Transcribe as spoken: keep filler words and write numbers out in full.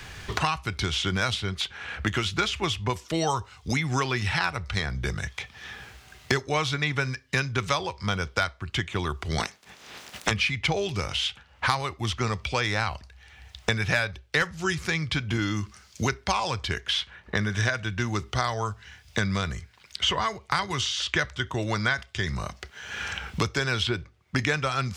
prophetess in essence, because this was before we really had a pandemic. It wasn't even in development at that particular point. And she told us how it was going to play out. And it had everything to do with politics, and it had to do with power and money. So I, I was skeptical when that came up. But then as it began to unfold,